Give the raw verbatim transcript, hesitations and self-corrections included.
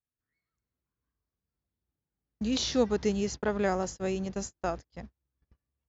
Еще бы ты не исправляла свои недостатки.